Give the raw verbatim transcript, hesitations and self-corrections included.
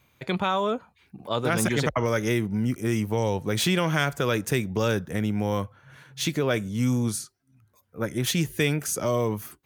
second power? Other Not than second using- power, like it, it evolved. Like she don't have to like take blood anymore. She could like use, like if she thinks of